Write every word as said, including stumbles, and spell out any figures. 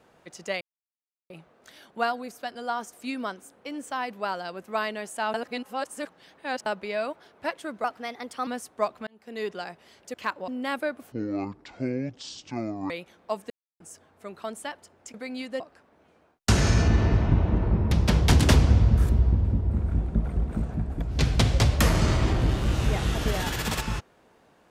today. Well, we've spent the last few months inside Wella with Reiner Sauerland, Hertabio, Petra Brockman and Thomas Brockman Kanoodler to catwalk never before told story of the dance from concept to bring you the book.